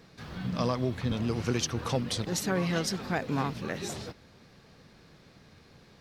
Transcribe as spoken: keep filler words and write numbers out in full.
I like walking in a little village called Compton. The Surrey Hills are quite marvellous.